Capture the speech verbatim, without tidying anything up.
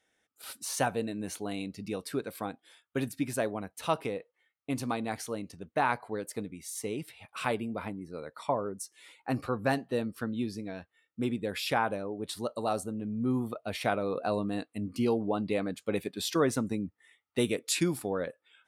seven in this lane to deal two at the front, but it's because I want to tuck it into my next lane to the back where it's going to be safe, hiding behind these other cards, and prevent them from using a maybe their shadow, which l- allows them to move a shadow element and deal one damage. But if it destroys something, they get two for it.